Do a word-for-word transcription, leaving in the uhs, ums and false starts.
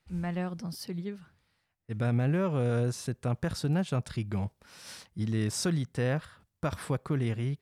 Malheur dans ce livre ? Eh ben, Malheur, euh, c'est un personnage intriguant. Il est solitaire, parfois colérique,